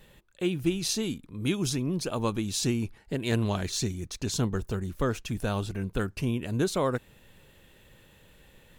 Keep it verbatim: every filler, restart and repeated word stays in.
A V C, Musings of a V C in N Y C. It's December thirty-first, two thousand thirteen, and this article